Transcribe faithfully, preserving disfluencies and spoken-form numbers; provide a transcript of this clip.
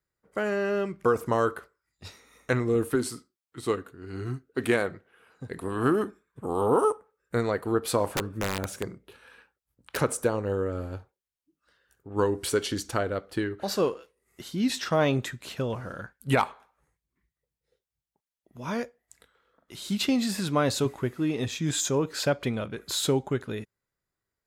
bam, birthmark. And Leatherface is like, uh, again, like, uh, and like rips off her mask and cuts down her uh, ropes that she's tied up to. Also, he's trying to kill her. Yeah. Why? He changes his mind so quickly, and she's so accepting of it so quickly.